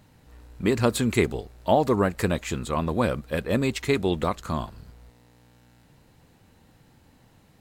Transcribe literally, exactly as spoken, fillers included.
Mid-Hudson Cable. All the right connections on the web at m h cable dot com.